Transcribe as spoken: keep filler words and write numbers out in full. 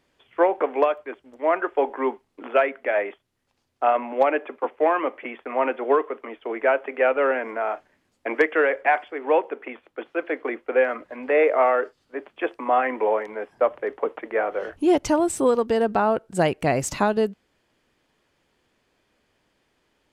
stroke of luck, this wonderful group, Zeitgeist, um, wanted to perform a piece and wanted to work with me. So we got together, and uh, and Victor actually wrote the piece specifically for them. And they are, it's just mind-blowing, the stuff they put together. Yeah, tell us a little bit about Zeitgeist. How did